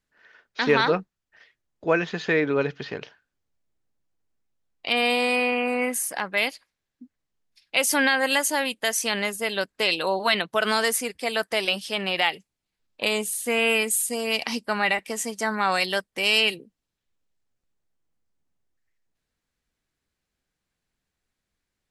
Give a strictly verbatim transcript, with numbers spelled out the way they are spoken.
Ajá. ¿cierto? ¿Cuál es ese lugar especial? Es, a ver, es una de las habitaciones del hotel, o bueno, por no decir que el hotel en general. Ese, ese, ay, ¿cómo era que se llamaba el hotel?